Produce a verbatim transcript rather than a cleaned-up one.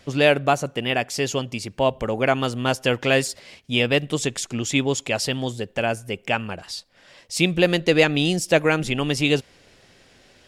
Newsletter vas a tener acceso anticipado a programas, masterclass y eventos exclusivos que hacemos detrás de cámaras. Simplemente ve a mi Instagram, si no me sigues